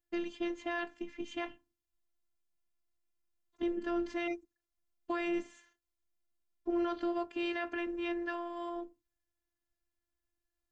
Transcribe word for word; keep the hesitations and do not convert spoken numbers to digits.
inteligencia artificial. Entonces, pues, uno tuvo que ir aprendiendo